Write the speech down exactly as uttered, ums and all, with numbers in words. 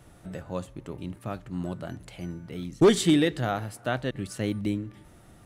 at the hospital, in fact more than ten days, which he later started residing